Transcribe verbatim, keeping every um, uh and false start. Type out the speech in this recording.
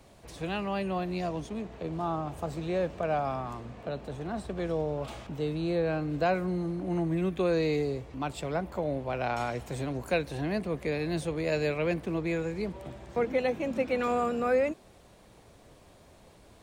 No hay, no venía a consumir, hay más facilidades para, para estacionarse, pero debieran dar un, unos minutos de marcha blanca como para estacionar, buscar estacionamiento, porque en eso de repente uno pierde tiempo. Porque la gente que no, no debe